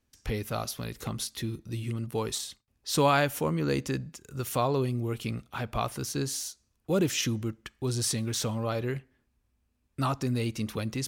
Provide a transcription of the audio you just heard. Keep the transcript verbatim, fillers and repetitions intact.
pathos when it comes to the human voice. So I formulated the following working hypothesis. What if Schubert was a singer-songwriter, not in the eighteen twenties,